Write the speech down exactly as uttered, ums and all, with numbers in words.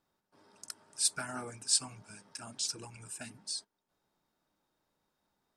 The sparrow and the songbird danced along the fence.